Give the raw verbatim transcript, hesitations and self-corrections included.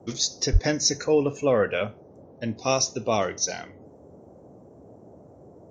Moved to Pensacola, Florida, and passed the bar exam.